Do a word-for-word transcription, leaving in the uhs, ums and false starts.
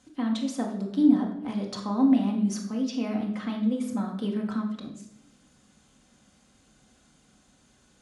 found herself looking up at a tall man whose white hair and kindly smile gave her confidence.